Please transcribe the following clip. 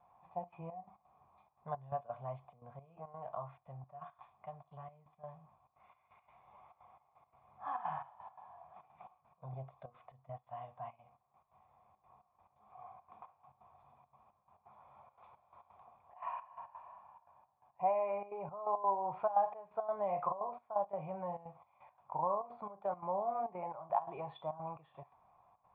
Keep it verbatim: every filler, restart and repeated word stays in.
Verkehr. Man hört auch leicht den Regen auf dem Dach, ganz leise. Und jetzt duftet der Salbei. Hey ho, Vater Sonne, Großvater Himmel, Großmutter Mondin und all ihr Sternengeschwister.